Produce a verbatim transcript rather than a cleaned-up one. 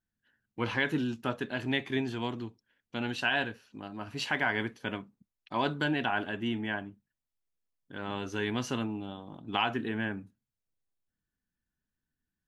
والحاجات اللي بتاعت الاغنياء كرنج برضو. فانا مش عارف، ما, ما فيش حاجه عجبتني، فانا اوقات بنقل على القديم يعني. آه زي مثلا آه لعادل امام.